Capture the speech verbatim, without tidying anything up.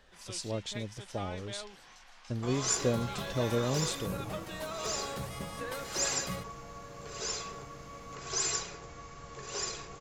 a selection of the flowers and leaves them to tell their own story.